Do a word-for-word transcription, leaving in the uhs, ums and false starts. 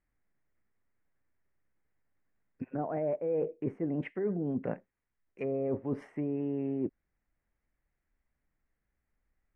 Não, é, é excelente pergunta. É, você